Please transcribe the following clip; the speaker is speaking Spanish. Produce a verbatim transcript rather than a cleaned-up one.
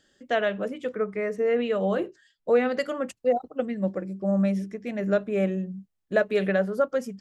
Quitar algo así, yo creo que se debió hoy. Obviamente con mucho cuidado por lo mismo, porque como me dices que tienes la piel, la piel grasosa, pues sí